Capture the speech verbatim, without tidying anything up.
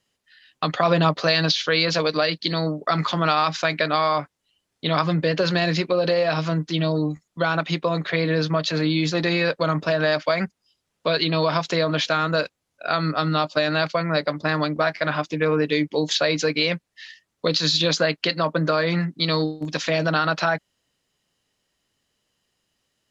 I'm probably not playing as free as I would like. You know, I'm coming off thinking, oh, you know, I haven't bit as many people today. I haven't, you know, ran at people and created as much as I usually do when I'm playing left wing. But, you know, I have to understand that I'm I'm not playing left wing, like I'm playing wing back, and I have to be able to do both sides of the game, which is just like getting up and down, you know, defending and attacking.